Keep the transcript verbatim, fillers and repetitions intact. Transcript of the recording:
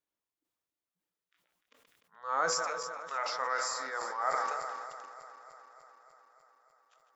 Настя, наша Россия, марта.